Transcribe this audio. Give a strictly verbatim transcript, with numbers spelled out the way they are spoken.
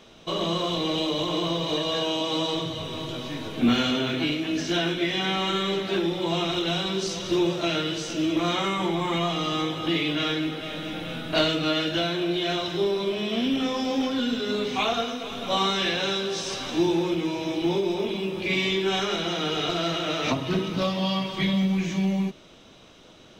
حققت